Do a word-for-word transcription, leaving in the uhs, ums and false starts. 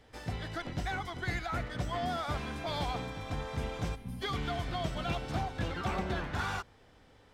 It could never be like it was before. You don't know what I'm talking about.